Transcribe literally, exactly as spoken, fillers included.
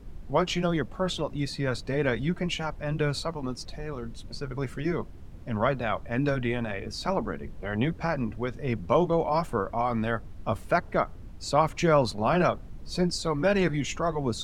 Once you know your personal E C S data, you can shop Endo supplements tailored specifically for you. And right now, EndoDNA is celebrating their new patent with a BOGO offer on their Effecta soft gels lineup. Since so many of you struggle with